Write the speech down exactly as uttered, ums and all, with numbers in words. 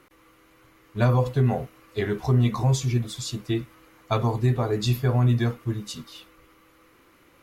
L'avortement est le premier grand sujet de société abordé par les différents leaders politiques.